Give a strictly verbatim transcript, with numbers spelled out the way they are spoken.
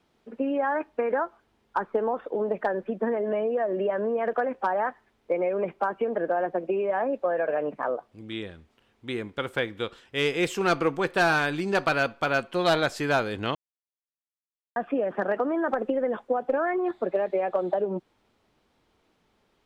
actividades, pero hacemos un descansito en el medio el día miércoles para tener un espacio entre todas las actividades y poder organizarlas. Bien, bien, perfecto. Eh, es una propuesta linda para, para todas las edades, ¿no? Así es, se recomienda a partir de los cuatro años, porque ahora te voy a contar un